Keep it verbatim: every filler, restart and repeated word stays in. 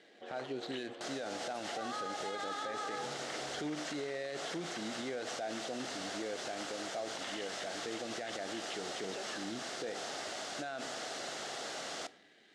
它就是基本上分成所谓的 basic 初阶、初级一二三、中级一二三跟高级一二三，这一共加起来是九九级。对，那